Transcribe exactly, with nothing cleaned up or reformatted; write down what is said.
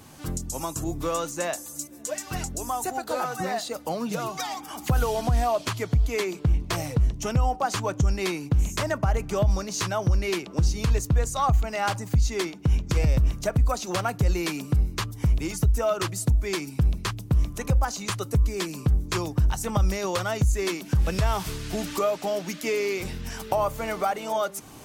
Where my cool girls at? Where my cool girls at? Only. Yo, follow on my hair, pique pique. Eh, Johnny on pass you a Johnny. Anybody girl money she not want it. When she in the space, all friend artificial. Yeah, just because she wanna get it. They used to tell her to be stupid. Take a pass, she used to take it. Yo, I say my mail and I say, but now good girl gone wicked. All friend riding on.